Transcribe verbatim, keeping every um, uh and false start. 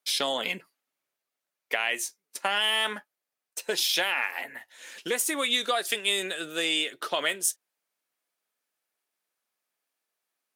shine. Guys, time to shine. Let's see what you guys think in the comments.